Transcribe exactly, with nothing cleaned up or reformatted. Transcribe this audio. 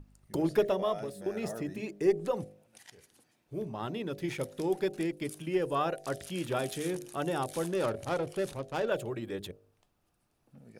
કોલકાતામાં બસોની સ્થિતિ એકદમ... હું માની નથી શકતો કે તે કેટલીય વાર અટકી જાય છે અને આપણને અડધા રસ્તે ફસાયેલા છોડી દે છે.